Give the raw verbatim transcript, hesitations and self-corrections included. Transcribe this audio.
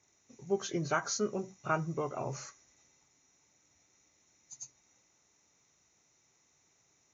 wuchs in Sachsen und Brandenburg auf.